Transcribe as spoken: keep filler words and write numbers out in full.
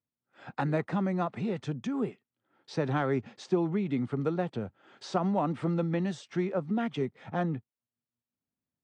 "And they're coming up here to do it," said Harry, still reading from the letter. "Someone from the Ministry of Magic, and—"